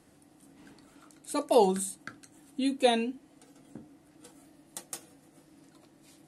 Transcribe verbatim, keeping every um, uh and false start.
Suppose you can